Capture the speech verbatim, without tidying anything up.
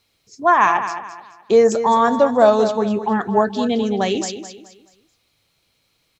flat is on the rows where you aren't working any lace.